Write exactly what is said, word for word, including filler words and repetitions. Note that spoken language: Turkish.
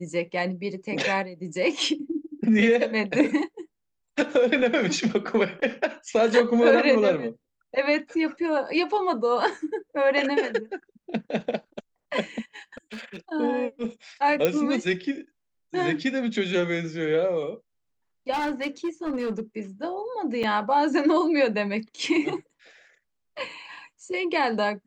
edecek. Yani biri tekrar edecek. Niye? Edemedi. Öğrenememiş mi okumayı? Sadece okuma öğrenmiyorlar mı? Öğrenemedi. Evet yapıyor. Yapamadı o. Öğrenemedi. Ay, Aslında aklıma Zeki Zeki de bir çocuğa benziyor ya o. ya zeki sanıyorduk biz de olmadı ya. Bazen olmuyor demek ki. Şey geldi aklıma.